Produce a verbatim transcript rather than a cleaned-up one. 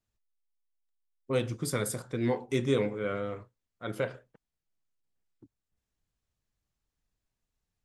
Ouais, du coup, ça l'a certainement aidé en vrai à, à le faire.